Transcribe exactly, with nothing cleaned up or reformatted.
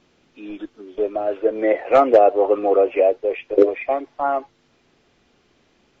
به مرز مهران در واقع مراجعت داشته باشند هم